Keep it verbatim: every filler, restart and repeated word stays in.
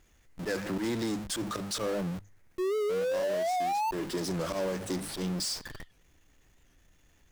that really took a turn on how I see spirituals and how I take things.